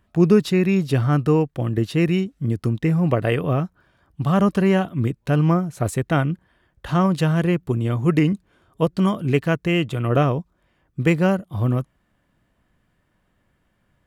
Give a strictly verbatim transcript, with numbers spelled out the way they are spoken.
ᱯᱩᱫᱩᱪᱮᱨᱤ, ᱡᱟᱦᱟᱸ ᱫᱚ ᱯᱚᱱᱰᱤᱪᱮᱨᱤ ᱧᱩᱛᱩᱢ ᱛᱮᱦᱚᱸ ᱵᱟᱰᱟᱭᱚᱜᱼᱟ, ᱵᱷᱟᱨᱚᱛ ᱨᱮᱭᱟᱜ ᱢᱤᱫ ᱛᱟᱞᱢᱟ ᱥᱟᱹᱥᱮᱛᱟᱱ ᱴᱷᱟᱣ ᱡᱟᱦᱟᱸᱨᱮ ᱯᱩᱱᱭᱟ ᱦᱩᱰᱤᱧ ᱚᱛᱱᱚᱜ ᱞᱮᱠᱟᱛᱮ ᱡᱚᱱᱚᱲᱟᱣ ᱵᱮᱜᱟᱨ ᱦᱚᱱᱚᱛ